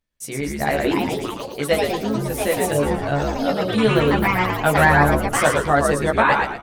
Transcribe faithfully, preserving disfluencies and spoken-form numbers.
Series diabetes is that it includes a sense of, of, of feeling around certain parts of your body.